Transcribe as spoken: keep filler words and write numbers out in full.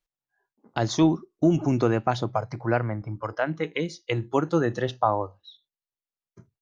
Al sur, un punto de paso particularmente importante es el puerto de Tres Pagodas.